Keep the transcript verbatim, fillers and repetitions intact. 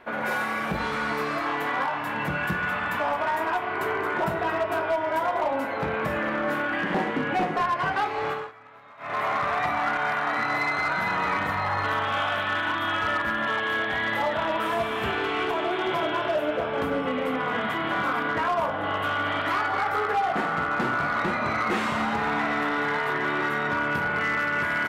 ต่อไปครับคนใดจะโกงนะครับผมเล่นตาครับต่อไปครับคนนี้ทุกคนน่าจะรู้จักกันดีในงานเจ้าครับครับทุกคน